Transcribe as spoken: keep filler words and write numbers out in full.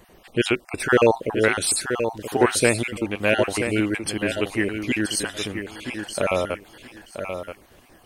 Is it the trail arrest for Sanhedrin, and now we move into this look here, Peter section. Uh, uh,